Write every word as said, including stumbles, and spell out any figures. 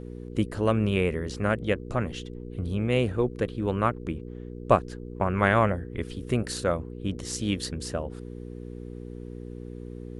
The calumniator is not yet punished, and he may hope that he will not be, but, on my honor, if he thinks so, he deceives himself.